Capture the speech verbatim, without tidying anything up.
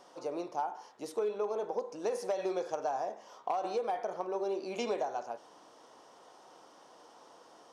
ज़मीन था जिसको इन लोगों ने बहुत लेस वैल्यू में ख़रीदा है और ये मैटर हम लोगों ने ईडी में डाला था।